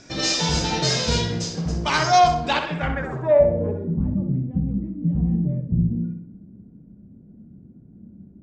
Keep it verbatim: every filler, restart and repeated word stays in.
Baroque, that is a mistake.